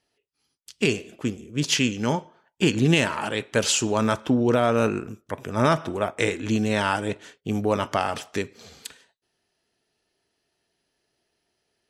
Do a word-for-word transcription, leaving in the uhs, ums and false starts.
e quindi vicino e lineare per sua natura, proprio la natura è lineare in buona parte.